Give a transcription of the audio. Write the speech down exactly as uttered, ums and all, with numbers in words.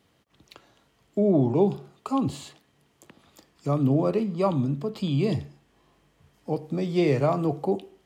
Olo kans. Ja, nå er det jammen på tide. Åt med gjera noko.